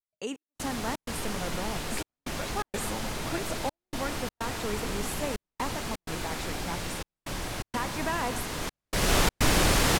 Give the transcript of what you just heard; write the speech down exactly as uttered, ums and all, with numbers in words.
eighty percent less of similar brands. Plus, Quince only works with factories that use safe, ethical manufacturing practices. Pack your bags.